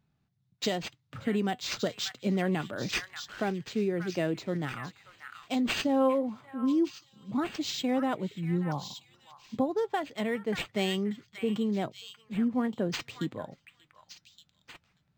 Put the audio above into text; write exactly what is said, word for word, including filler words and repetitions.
just pretty much switched in their numbers from two years ago till now. And so we want to share that with you all. Both of us entered this thing thinking that we weren't those people.